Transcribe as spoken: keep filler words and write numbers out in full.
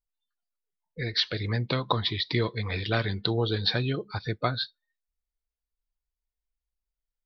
El experimento consistió en aislar en tubos de ensayo a cepas